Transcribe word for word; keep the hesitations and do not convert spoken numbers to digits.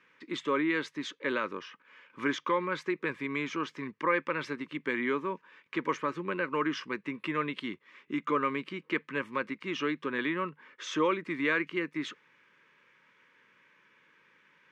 ιστορίας της Ελλάδος. Βρισκόμαστε, υπενθυμίζω, στην προεπαναστατική περίοδο και προσπαθούμε να γνωρίσουμε την κοινωνική, οικονομική και πνευματική ζωή των Ελλήνων σε όλη τη διάρκεια της